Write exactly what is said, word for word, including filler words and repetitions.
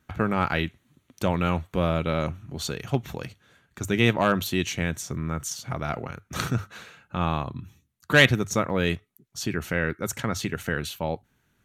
or not, I don't know, but uh, we'll see. Hopefully, because they gave R M C a chance, and that's how that went. um, granted, that's not really Cedar Fair. That's kind of Cedar Fair's fault.